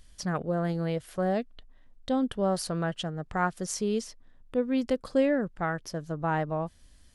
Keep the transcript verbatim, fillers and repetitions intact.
Let's not willingly afflict. Don't dwell so much on the prophecies, but read the clearer parts of the Bible.